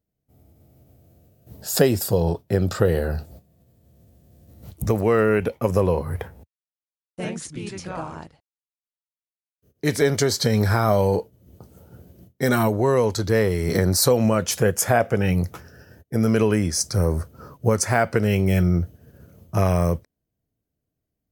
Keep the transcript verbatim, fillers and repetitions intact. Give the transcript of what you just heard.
Faithful in prayer. The word of the Lord. Thanks be to God. It's interesting how in our world today, and so much that's happening in the Middle East, of what's happening in uh,